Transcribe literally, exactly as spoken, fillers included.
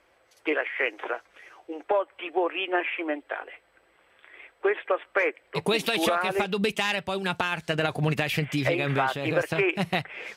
della scienza, un po' tipo rinascimentale. Questo aspetto e questo è ciò che fa dubitare poi una parte della comunità scientifica, invece. Perché